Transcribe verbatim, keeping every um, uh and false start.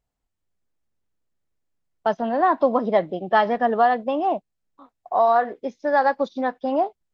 पसंद है ना, तो वही रख देंगे, गाजर का हलवा रख देंगे। और इससे ज्यादा कुछ नहीं रखेंगे।